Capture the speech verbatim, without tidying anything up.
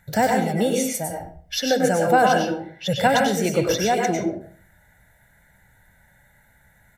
Dotarli na miejsce, Szymek zauważył, że każdy z jego przyjaciół